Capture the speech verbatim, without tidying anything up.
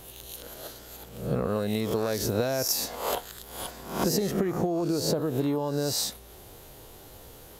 I don't really need the likes of that. This thing's pretty cool. We'll do a separate video on this.